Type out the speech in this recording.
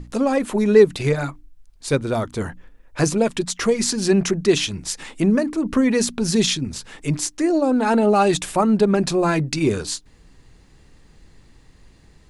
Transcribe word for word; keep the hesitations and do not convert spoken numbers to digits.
"The life we lived here," said the doctor, "has left its traces in traditions, in mental predispositions, in still unanalyzed fundamental ideas."